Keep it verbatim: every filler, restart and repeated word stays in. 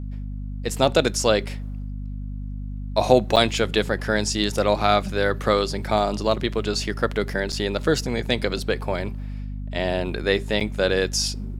it's not that it's like a whole bunch of different currencies that'll have their pros and cons. A lot of people just hear cryptocurrency and the first thing they think of is Bitcoin, and they think that it's